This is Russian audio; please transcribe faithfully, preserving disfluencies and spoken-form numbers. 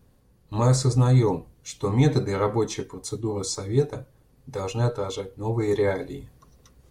Мы осознаем, что методы и рабочая процедура Совета должны отражать новые реалии.